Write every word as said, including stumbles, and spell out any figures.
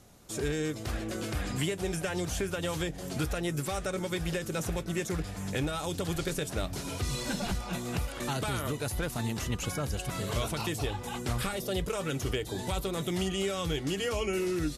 W jednym zdaniu, trzyzdaniowy, dostanie dwa darmowe bilety na sobotni wieczór na autobus do Piaseczna. A to jest druga strefa, nie wiem, czy nie przesadzasz tutaj. O, faktycznie. No. Hajs to nie problem, człowieku. Płacą nam tu miliony, miliony!